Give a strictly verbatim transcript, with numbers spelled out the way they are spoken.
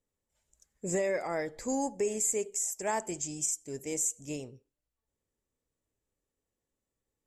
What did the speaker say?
There are two basic strategies to this game.